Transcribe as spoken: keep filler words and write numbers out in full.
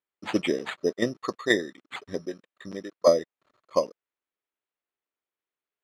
suggests that improprieties have been committed by callers.